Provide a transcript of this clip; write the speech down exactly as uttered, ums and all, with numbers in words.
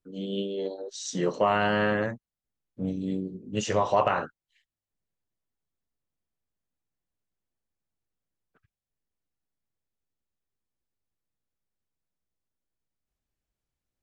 你喜欢你你喜欢滑板？